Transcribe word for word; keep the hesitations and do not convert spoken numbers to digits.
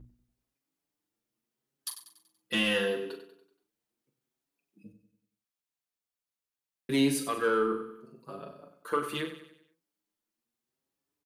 and cities under uh, curfew